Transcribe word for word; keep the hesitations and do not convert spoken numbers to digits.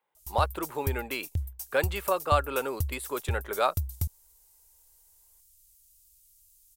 మాతృభూమి నుండి గంజిఫా కార్డులను తీసుకొచ్చినట్లుగా